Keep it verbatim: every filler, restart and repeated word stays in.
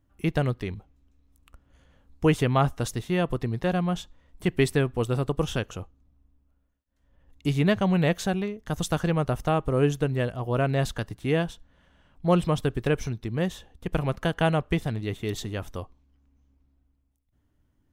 Ήταν ο Τιμ, που είχε μάθει τα στοιχεία από τη μητέρα μας και πίστευε πως δεν θα το προσέξω. Η γυναίκα μου είναι έξαλλη, καθώς τα χρήματα αυτά προορίζονταν για αγορά νέας κατοικίας, μόλις μας το επιτρέψουν οι τιμές, και πραγματικά κάνω απίθανη διαχείριση γι' αυτό.